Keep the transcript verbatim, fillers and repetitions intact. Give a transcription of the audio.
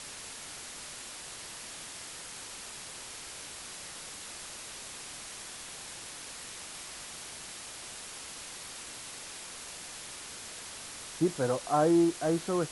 Sí, pero hay, hay sobre